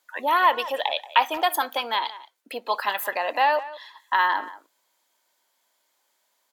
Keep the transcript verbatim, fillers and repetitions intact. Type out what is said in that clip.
Yeah, because I, I think that's something that people kind of forget about. Um,